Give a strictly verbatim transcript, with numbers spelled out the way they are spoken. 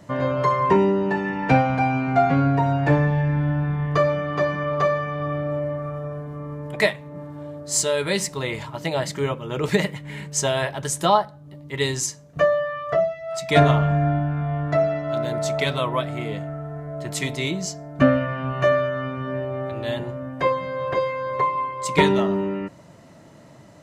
Okay, so basically I think I screwed up a little bit. So at the start it is together, and then together right here to two Ds, and then together.